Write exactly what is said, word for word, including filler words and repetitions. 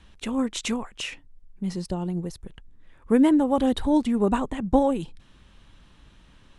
"George, George," Missus Darling whispered, "remember what I told you about that boy?"